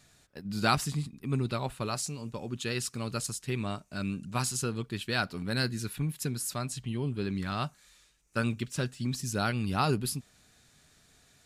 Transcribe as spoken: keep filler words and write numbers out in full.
du darfst dich nicht immer nur darauf verlassen und bei O B J ist genau das das Thema. Ähm, was ist er wirklich wert? Und wenn er diese fünfzehn bis zwanzig Millionen will im Jahr, dann gibt es halt Teams, die sagen, ja, du bist ein